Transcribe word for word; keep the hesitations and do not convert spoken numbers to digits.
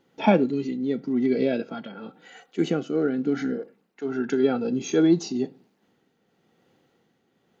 太多东西你也不如一个 A I 的发展啊。就像所有人都是就是这个样的，你学围棋，